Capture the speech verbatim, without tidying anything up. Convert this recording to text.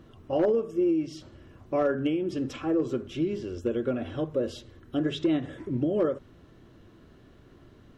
All of these are names and titles of Jesus that are going to help us understand more of